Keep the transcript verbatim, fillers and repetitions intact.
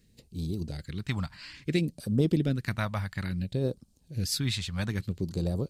ඊයේ උදා කරලා තිබුණා. ඉතින් මේ පිළිබඳ කතා බහ කරන්නට සුවිශේෂ වැදගත්ම පුද්ගලයාව